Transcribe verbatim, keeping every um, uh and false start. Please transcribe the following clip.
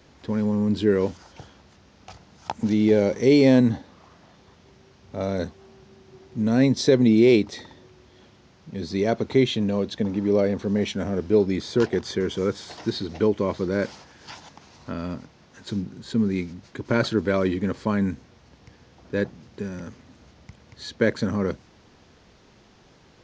twenty-one ten. The uh, A N uh, nine seventy-eight is the application note. It's going to give you a lot of information on how to build these circuits here. So that's this is built off of that. Uh, some some of the capacitor values, you're going to find that uh, specs on how to